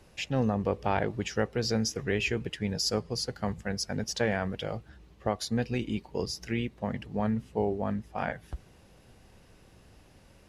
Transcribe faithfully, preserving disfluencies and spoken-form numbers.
Rational number π, which represents the ratio between a circle's circumference and its diameter, approximately equals three point one four one five.